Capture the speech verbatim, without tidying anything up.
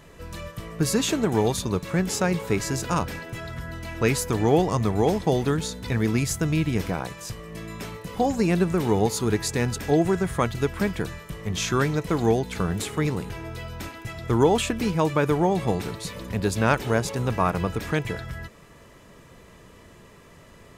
Position the roll so the print side faces up. Place the roll on the roll holders and release the media guides. Pull the end of the roll so it extends over the front of the printer, ensuring that the roll turns freely. The roll should be held by the roll holders and does not rest in the bottom of the printer.